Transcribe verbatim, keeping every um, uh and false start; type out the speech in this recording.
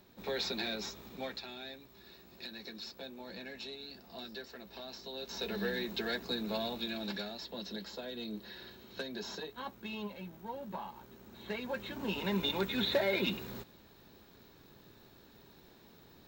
A person has more time and they can spend more energy on different apostolates that are very directly involved, you know, in the gospel. It's an exciting thing to see. Stop being a robot. Say what you mean and mean what you say.